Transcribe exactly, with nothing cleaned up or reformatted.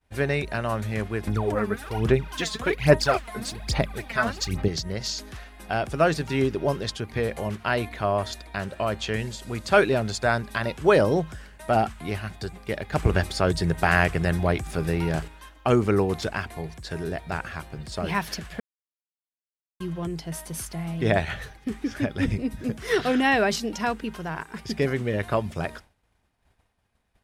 Vinny, and I'm here with Nora recording. Just a quick heads up and some technicality business. Uh, for those of you that want this to appear on Acast and iTunes, we totally understand, and it will, but you have to get a couple of episodes in the bag and then wait for the uh, overlords at Apple to let that happen. So you have to prove you want us to stay. Yeah, exactly. Oh no, I shouldn't tell people that. It's giving me a complex.